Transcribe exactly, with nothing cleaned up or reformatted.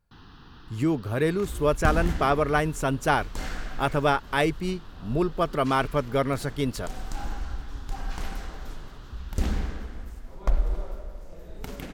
यो घरेलु स्वचालन पावरलाइन सञ्चार अथवा आइपी मूलपत्र मार्फत गर्न सकिन्छ।